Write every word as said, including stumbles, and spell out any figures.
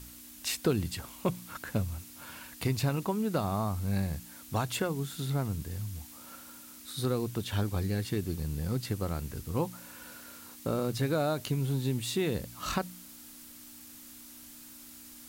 치 떨리죠. 그야말로. 괜찮을 겁니다. 네. 마취하고 수술하는데요. 뭐. 수술하고 또 잘 관리하셔야 되겠네요. 재발 안 되도록. 어, 제가 김순심 씨 핫